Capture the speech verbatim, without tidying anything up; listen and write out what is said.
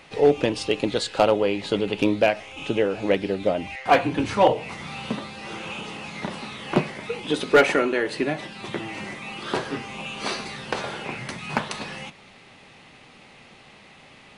opens, they can just cut away so that they can back to their regular gun. I can control just the pressure on there. See that?